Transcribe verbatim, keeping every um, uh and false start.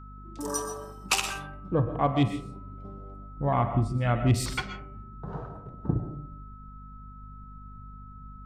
Loh, habis. Wah, habis ini habis.